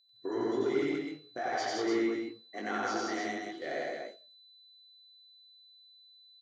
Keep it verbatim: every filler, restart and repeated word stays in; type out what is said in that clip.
Bruce Baxley, and Ozymandias.